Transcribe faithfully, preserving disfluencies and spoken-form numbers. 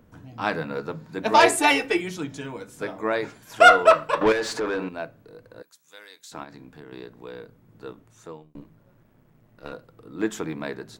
I don't know. The, the if great, I say it, they usually do it. So. The great thrill. We're still in that uh, very exciting period where the film uh, literally made its